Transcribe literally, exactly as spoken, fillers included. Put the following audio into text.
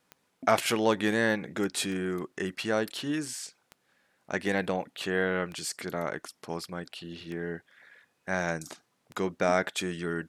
After logging in, go to A P I keys. Again, I don't care. I'm just gonna expose my key here and go back to your